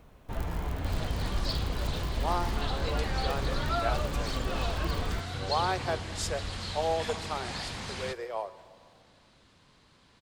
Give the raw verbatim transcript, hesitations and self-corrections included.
Why, why have you set all the times the way they are?